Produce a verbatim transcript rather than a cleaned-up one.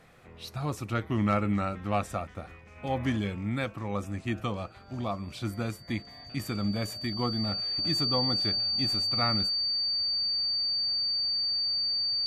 Šta vas očekuje u naredna dva sata? Obilje neprolaznih hitova, uglavnom šezdesetih i sedamdesetih godina, i sa domaće i sa strane